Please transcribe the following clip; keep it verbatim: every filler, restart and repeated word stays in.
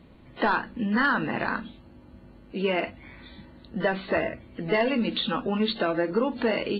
Ta namera je da se delimično unište ove grupe